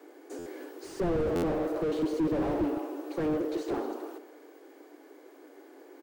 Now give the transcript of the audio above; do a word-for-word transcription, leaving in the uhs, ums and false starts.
So, of course, you see that I'll be playing it just on